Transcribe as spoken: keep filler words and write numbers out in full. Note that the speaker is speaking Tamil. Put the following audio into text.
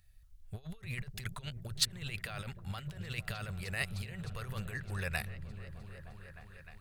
ஒவ்வொரு இடத்திற்கும் உச்சநிலை காலம், மந்தநிலை காலம் என இரண்டு பருவங்கள் உள்ளன.